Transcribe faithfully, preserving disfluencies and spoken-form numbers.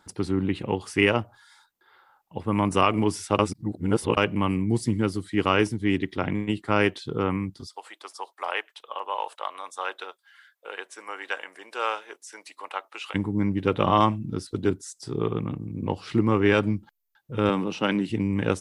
persönlich auch sehr. Auch wenn man sagen muss, es hat das Mindestreiten, man muss nicht mehr so viel reisen für jede Kleinigkeit. Das hoffe ich, dass das auch bleibt. Aber auf der anderen Seite, jetzt sind wir wieder im Winter, jetzt sind die Kontaktbeschränkungen wieder da. Es wird jetzt noch schlimmer werden, wahrscheinlich im ersten